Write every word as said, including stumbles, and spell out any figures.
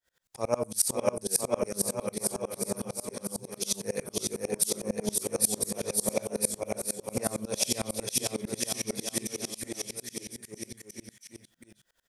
para avcısı vardı, var yazı var, yazı var, işte yanlış, yanlış, yanlış,